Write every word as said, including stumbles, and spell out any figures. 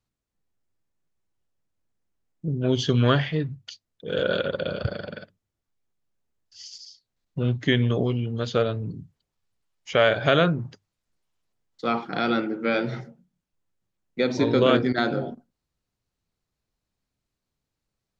موسم واحد. آه، ممكن نقول مثلا، مش عارف، هالاند. صح، هالاند فعلا. جاب والله. ستة وثلاثين هدف.